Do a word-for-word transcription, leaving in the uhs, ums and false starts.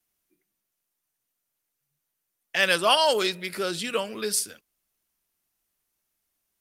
And as always, because you don't listen.